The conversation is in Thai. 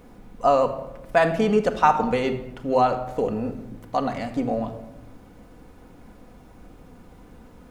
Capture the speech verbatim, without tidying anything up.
เออแฟนพี่นี่จะพาผมไปทัวร์สวนตอนไหนอะกี่โมงอะ